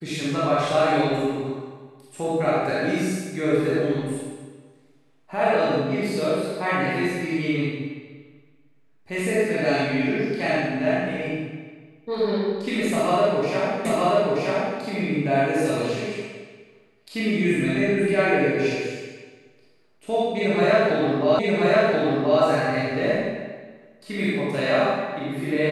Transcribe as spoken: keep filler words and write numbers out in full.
Kışında başlar yolculuk. Toprakta iz, gözde umut. Her adım bir söz, her nefes bir yemin. Pes etmeden yürür, kendinden emin. Hı hı. Kimi sahada koşar, sahada koşar, kimi minderde savaşır. Kimi yüzmede rüzgarla yarışır. Top bir hayat olur, bir hayat olur bazen elde. Kimi potaya, kimi fileye.